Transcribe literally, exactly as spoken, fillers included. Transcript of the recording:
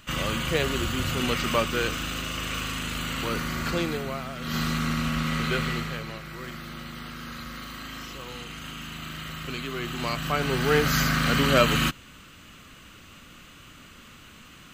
Uh, you can't really do too much about that. But cleaning wise, it definitely came out great. So I'm gonna get ready to do my final rinse. I do have a